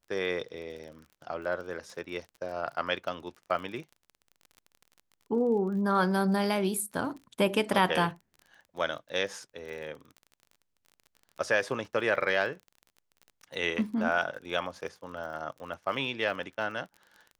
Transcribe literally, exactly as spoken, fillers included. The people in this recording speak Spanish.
eh, hablar de la serie esta American Good Family. Uh, no, no, no la he visto. ¿De qué Ok. trata? Bueno, es, eh, o sea, es una historia real. Eh, Ujú, Está, digamos, es una, una familia americana